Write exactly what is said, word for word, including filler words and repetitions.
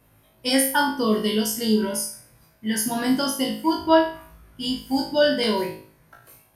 Es autor de los libros Los momentos del fútbol y Fútbol de hoy.